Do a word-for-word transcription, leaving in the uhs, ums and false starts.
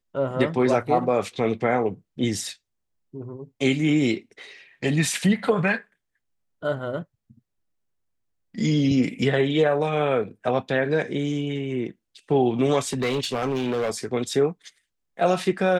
Aham, o depois arqueiro. acaba ficando com ela. Isso. Uhum. Ele, eles ficam, né? Aham. E, e aí ela, ela pega e, tipo, num acidente lá, num negócio que aconteceu, ela fica